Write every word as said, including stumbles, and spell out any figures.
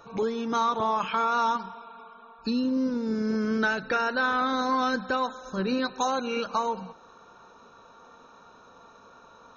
مرحا إنك لن تخرق الأرض